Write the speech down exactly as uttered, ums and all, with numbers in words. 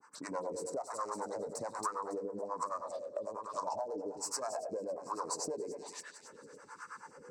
you know, a stucco and a temporary and more of a, of a, of a Hollywood set than a real city.